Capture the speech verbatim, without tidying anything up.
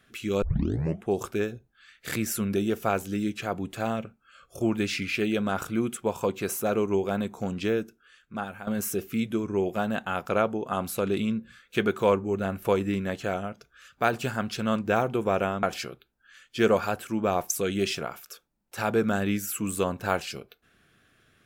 پیاز پخته، خیسونده فضله کبوتر، خورده شیشه مخلوط با خاکستر و روغن کنجد، مرهم سفید و روغن عقرب و امثال این که به کار بردن فایده‌ای نکرد، بلکه همچنان درد و ورم شد. جراحت رو به افزایش رفت. تب مریض سوزانتر شد.